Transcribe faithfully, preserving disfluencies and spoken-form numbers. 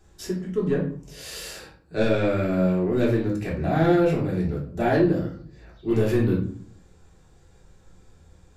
C'est plutôt bien. Euh, on avait notre câblage, on avait notre dalle, on avait notre